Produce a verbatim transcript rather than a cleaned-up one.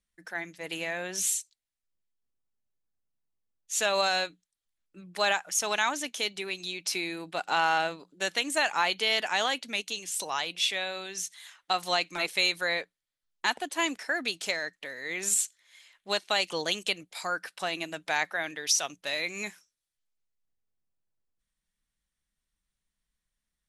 crime videos. So, uh, what I, so when I was a kid doing YouTube, uh, the things that I did, I liked making slideshows of like my favorite, at the time, Kirby characters with like Linkin Park playing in the background or something.